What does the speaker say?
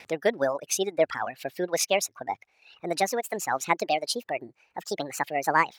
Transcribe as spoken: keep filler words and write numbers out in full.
Their goodwill exceeded their power, for food was scarce in Quebec, and the Jesuits themselves had to bear the chief burden of keeping the sufferers alive.